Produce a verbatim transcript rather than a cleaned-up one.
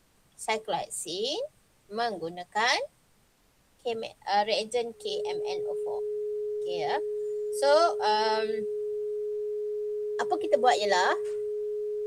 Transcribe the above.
cyclohexene menggunakan uh, reagen K M N O four. Okay ya. So um, apa kita buat ialah